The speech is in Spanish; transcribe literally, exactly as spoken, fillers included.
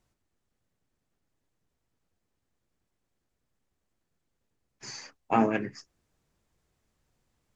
Ah, vale.